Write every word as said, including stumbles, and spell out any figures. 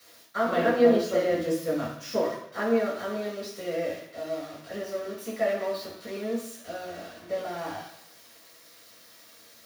Am, am eu niște gestionat. Sure. Am eu, am eu niște uh, rezoluții care m-au surprins uh, de la